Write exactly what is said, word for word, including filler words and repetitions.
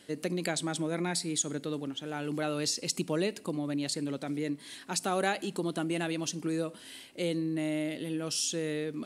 técnicas más modernas y sobre todo bueno, el alumbrado es, es tipo L E D, como venía siéndolo también hasta ahora y como también habíamos incluido en, eh, en los eh,